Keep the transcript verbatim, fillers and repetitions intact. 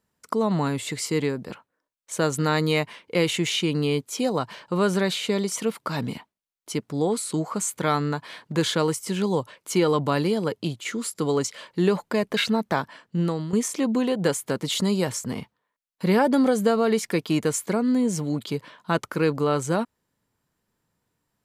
ломающихся ребер. Сознание и ощущение тела возвращались рывками. Тепло, сухо, странно, дышалось тяжело, тело болело и чувствовалась легкая тошнота, но мысли были достаточно ясные. Рядом раздавались какие-то странные звуки. Открыв глаза,